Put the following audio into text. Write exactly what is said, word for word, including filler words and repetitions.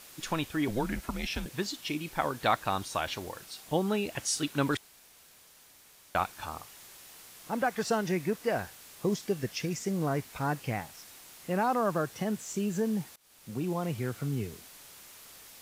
twenty-three award information, visit j d power dot com slash awards. Only at sleep number dot com. I'm Doctor Sanjay Gupta, host of the Chasing Life podcast. In honor of our tenth season, we want to hear from you.